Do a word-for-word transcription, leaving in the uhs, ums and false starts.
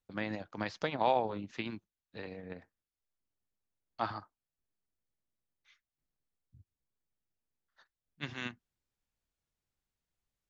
também, né? Como é espanhol, enfim. É... Aham. Uhum.